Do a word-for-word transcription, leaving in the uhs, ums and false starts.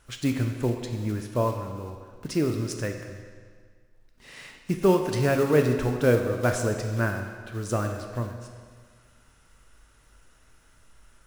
Archdeacon thought he knew his father-in-law, but he was mistaken. He thought that he had already talked over a vacillating man to resign his promise.